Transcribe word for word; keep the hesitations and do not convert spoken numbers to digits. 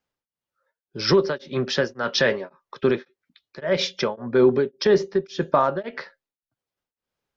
Rzucać im przeznaczenia, których treścią byłby czysty przypadek?